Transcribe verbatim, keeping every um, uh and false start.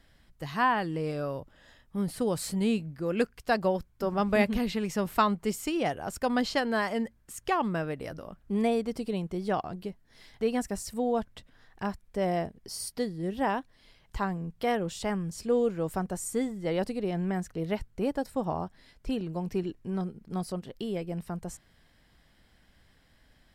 jättehärlig och hon är så snygg och luktar gott och man börjar mm. kanske liksom fantisera. Ska man känna en skam över det då? Nej, det tycker inte jag. Det är ganska svårt att eh, styra tankar och känslor och fantasier. Jag tycker det är en mänsklig rättighet att få ha tillgång till någon, någon sorts egen fantasi.